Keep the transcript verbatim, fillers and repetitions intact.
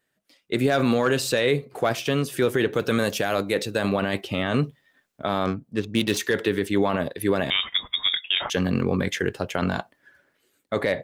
If you have more to say, questions, feel free to put them in the chat. I'll get to them when I can. Um, just be descriptive if you want to, if you want to ask a question, and we'll make sure to touch on that. Okay.